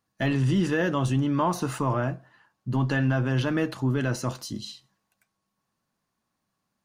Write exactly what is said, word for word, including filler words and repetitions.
Elle vivait dans une immense forêt dont elle n'avait jamais trouvé la sortie.